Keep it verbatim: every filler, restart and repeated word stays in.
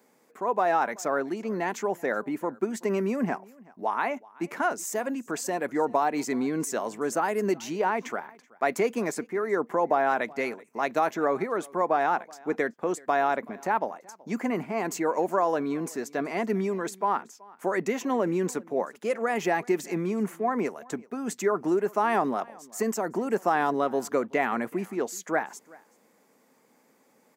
Probiotics are a leading natural therapy for boosting immune health. Why? Because seventy percent of your body's immune cells reside in the G I tract. By taking a superior probiotic daily, like Doctor Ohhira's probiotics, with their postbiotic metabolites, you can enhance your overall immune system and immune response. For additional immune support, get RegActive's Immune Formula to boost your glutathione levels, since our glutathione levels go down if we feel stressed.